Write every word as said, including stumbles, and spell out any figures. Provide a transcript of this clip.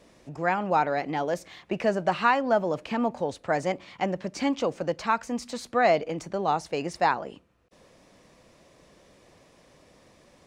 groundwater at Nellis because of the high level of chemicals present and the potential for the toxins to spread into the Las Vegas Valley.